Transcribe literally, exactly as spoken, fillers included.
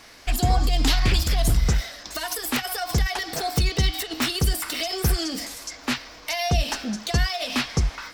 So, den Pack nicht trifft. Was ist das auf deinem Profilbild für ein Pieses Grinsen? Ey, geil.